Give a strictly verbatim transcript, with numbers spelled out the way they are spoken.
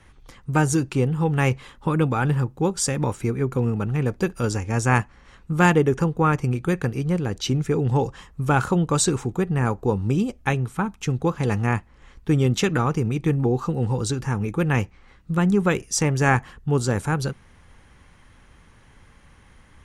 Và dự kiến hôm nay, Hội đồng Bảo an Liên Hợp Quốc sẽ bỏ phiếu yêu cầu ngừng bắn ngay lập tức ở Dải Gaza. Và để được thông qua thì nghị quyết cần ít nhất là chín phiếu ủng hộ và không có sự phủ quyết nào của Mỹ, Anh, Pháp, Trung Quốc hay là Nga. Tuy nhiên trước đó thì Mỹ tuyên bố không ủng hộ dự thảo nghị quyết này. Và như vậy xem ra một giải pháp dẫn